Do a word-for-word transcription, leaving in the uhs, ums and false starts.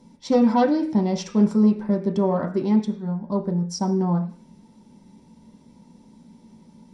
She had hardly finished when Philippe heard the door of the anteroom open with some noise.